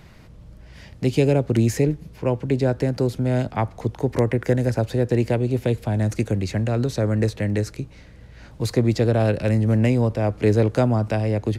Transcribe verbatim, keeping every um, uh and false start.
देखिए, अगर आप रीसेल प्रॉपर्टी जाते हैं तो उसमें आप खुद को प्रोटेक्ट करने का सबसे अच्छा तरीका भी कि एक फाइनेंस की कंडीशन डाल दो सेवन डेज़ टेन डेज़ की। उसके बीच अगर अरेंजमेंट नहीं होता है, अप्रेजल कम आता है या कुछ